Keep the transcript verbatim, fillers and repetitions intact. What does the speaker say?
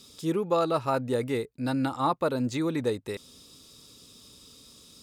ಕಿರುಬಾಲಹಾದ್ಯಗೆ ನನ್ನ ಆಪರಂಜಿ ಒಲಿದೈತೆ